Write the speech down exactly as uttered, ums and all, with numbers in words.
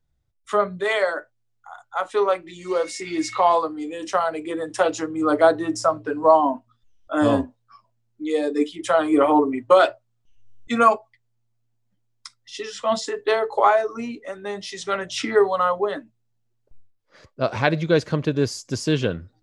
from there, I feel like the U F C is calling me. They're trying to get in touch with me like I did something wrong. And, oh. yeah, they keep trying to get a hold of me. But, you know, she's just going to sit there quietly, and then she's going to cheer when I win. Uh, how did you guys come to this decision?